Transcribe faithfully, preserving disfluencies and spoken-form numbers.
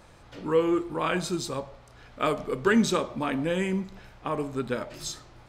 rises up, uh, brings up my name out of the depths.